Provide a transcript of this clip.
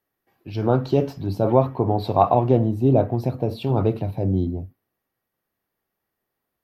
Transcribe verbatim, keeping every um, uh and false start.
Je m'inquiète de savoir comment sera organisée la concertation avec la famille.